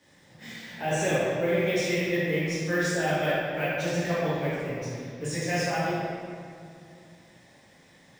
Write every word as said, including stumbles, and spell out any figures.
Uh, so we're gonna get straight into things first, uh, but but just a couple of quick things. The success value